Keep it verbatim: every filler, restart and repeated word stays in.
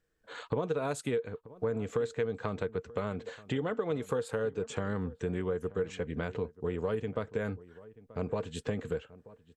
I wanted to ask you, when you first came in contact with the band, do you remember when you first heard the term the new wave of British heavy metal? Were you writing back then? And what did you think of it?